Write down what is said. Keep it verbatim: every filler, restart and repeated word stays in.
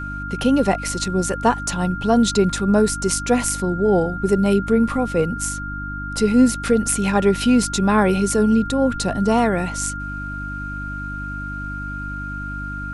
The King of Exeter was at that time plunged into a most distressful war with a neighbouring province, to whose prince he had refused to marry his only daughter and heiress.